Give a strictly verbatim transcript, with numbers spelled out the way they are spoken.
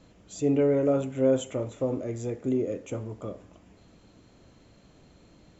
Cinderella's dress transformed exactly at twelve o'clock